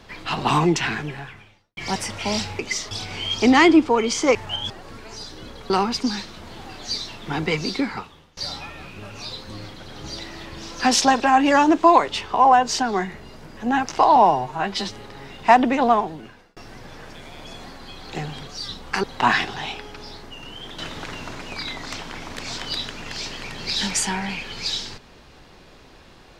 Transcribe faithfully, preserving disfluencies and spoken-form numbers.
A long time now. What's it for? In nineteen forty-six, I lost my, my baby girl. I slept out here on the porch all that summer. And that fall, I just had to be alone. And I finally... I'm sorry.